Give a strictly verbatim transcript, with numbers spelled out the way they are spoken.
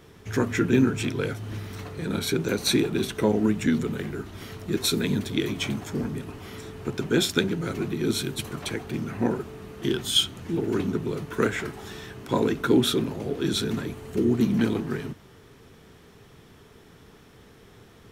structured energy left. And I said, that's it. It's called Rejuvenator. It's an anti-aging formula. But the best thing about it is it's protecting the heart. It's lowering the blood pressure. Polycosanol is in a forty milligram